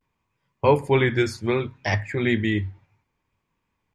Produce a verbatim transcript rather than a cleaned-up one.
Hopefully this will actually be